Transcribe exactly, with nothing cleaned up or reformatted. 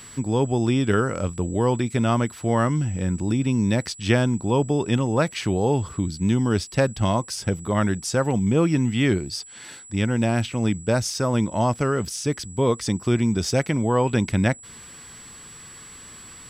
global leader of the World Economic Forum and leading next-gen global intellectual whose numerous TED Talks have garnered several million views. The internationally best-selling author of six books, including The Second World and Connect